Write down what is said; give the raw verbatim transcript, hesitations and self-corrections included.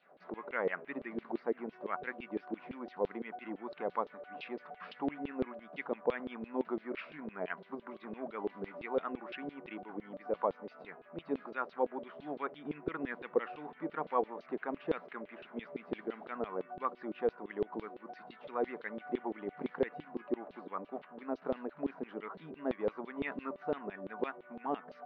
края. Передают госагентство. Трагедия случилась во время перевозки опасных веществ в штольне на руднике компании «Многовершинная». Возбуждено уголовное дело о нарушении требований безопасности. Митинг за свободу слова и интернета прошел в Петропавловске-Камчатском, пишут местные телеграм-каналы. В акции участвовали около двадцати человек. Они требовали прекратить блокировку звонков в иностранных мессенджерах и навязывание национального МАКС.